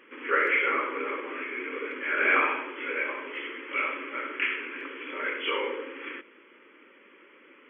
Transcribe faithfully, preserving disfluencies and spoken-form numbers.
Trash out without wanting to do it. And Al said Al was well, decided. So